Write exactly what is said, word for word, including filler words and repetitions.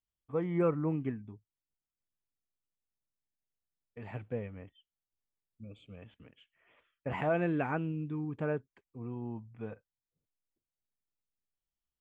غير لون جلده. الحرباية. ماشي. ماشي ماشي ماشي. الحيوان اللي عنده ثلاث قلوب.